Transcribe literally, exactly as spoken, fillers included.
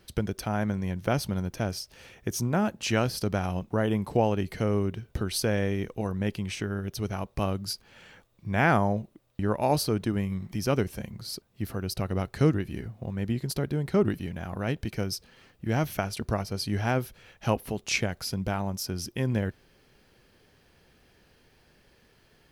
spend the time and the investment in the tests, it's not just about writing quality code per se or making sure it's without bugs. Now you're also doing these other things. You've heard us talk about code review. Well, maybe you can start doing code review now, right? Because you have faster process, you have helpful checks and balances in there.